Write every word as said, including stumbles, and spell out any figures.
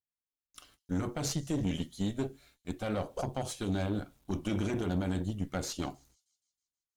L'opacité du liquide est alors proportionnelle au degré de la maladie du patient.